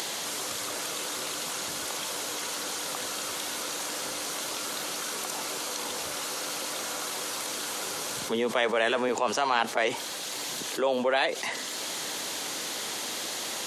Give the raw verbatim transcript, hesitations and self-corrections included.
มันอยู่ไปบ่ได้แล้วมีความสามารถไปลงบ่ได้